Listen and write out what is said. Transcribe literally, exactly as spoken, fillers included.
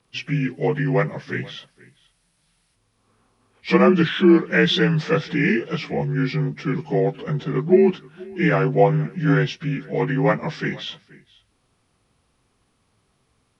B audio interface. So now the Shure S M fifty-eight is what I'm using to record into the Rode A I one U S B audio interface.